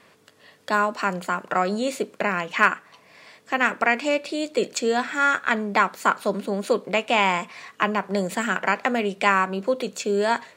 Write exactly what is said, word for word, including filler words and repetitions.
เก้าพันสามร้อยยี่สิบ รายค่ะขณะประเทศที่ติดเชื้อห้าอันดับสะสมสูงสุดได้แก่อันดับหนึ่งสหรัฐอเมริกามีผู้ติดเชื้อ